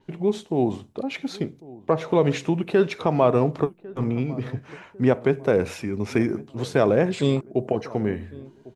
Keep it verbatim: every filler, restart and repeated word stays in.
muito gostoso. Acho que assim, particularmente tudo que é de camarão, pra mim, me apetece. Eu não sei, você é alérgico Sim. ou pode comer?